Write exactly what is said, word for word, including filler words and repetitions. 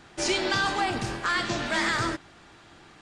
See my way, I go round.